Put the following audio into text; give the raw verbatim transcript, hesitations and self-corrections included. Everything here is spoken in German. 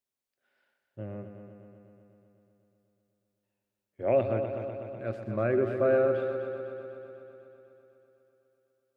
Ja. Ja, halt ersten Mai gefeiert.